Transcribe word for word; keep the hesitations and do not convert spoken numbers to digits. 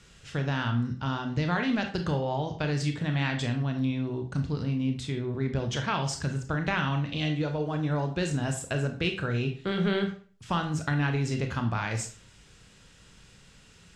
for them. Um, they've already met the goal, but as you can imagine, when you completely need to rebuild your house because it's burned down and you have a one-year-old business as a bakery, mm-hmm. funds are not easy to come by.